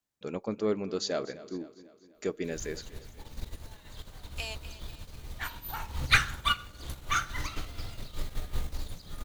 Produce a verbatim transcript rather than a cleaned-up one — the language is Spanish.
No con todo el mundo se abren. ¿Tú qué opinas de eso? Eh,